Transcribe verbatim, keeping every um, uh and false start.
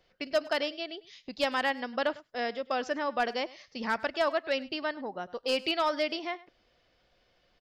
fifteen तो हम करेंगे नहीं क्योंकि हमारा नंबर ऑफ जो पर्सन है वो बढ़ गए, तो यहाँ पर क्या होगा ट्वेंटी वन होगा, तो एटीन ऑलरेडी है